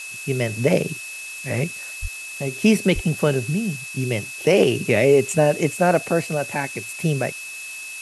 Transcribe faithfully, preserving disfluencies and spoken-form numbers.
he meant they, right? Like he's making fun of me, he meant they, right? It's not it's not a personal attack, it's team by